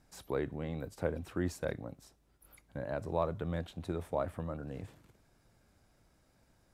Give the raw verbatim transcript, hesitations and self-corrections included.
splayed wing that's tied in three segments, and it adds a lot of dimension to the fly from underneath.